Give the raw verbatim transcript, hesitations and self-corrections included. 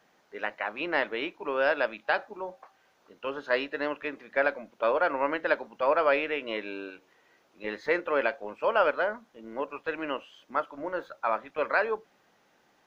de la cabina del vehículo, ¿verdad? El habitáculo. Entonces ahí tenemos que identificar la computadora. Normalmente la computadora va a ir en el, en el centro de la consola, ¿verdad? En otros términos más comunes, abajito del radio.